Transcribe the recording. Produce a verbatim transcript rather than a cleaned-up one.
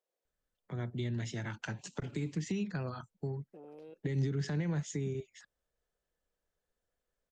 pengabdian masyarakat. Seperti itu sih kalau aku. Dan jurusannya masih